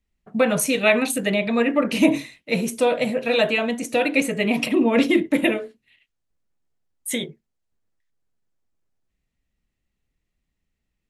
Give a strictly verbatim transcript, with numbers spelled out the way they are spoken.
Bueno, sí, Ragnar se tenía que morir porque es, histo- es relativamente histórica y se tenía que morir, pero sí.